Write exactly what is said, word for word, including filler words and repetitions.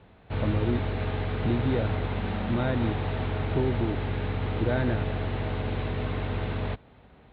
Kamaru, Libya, Mali, Togo, Ghana.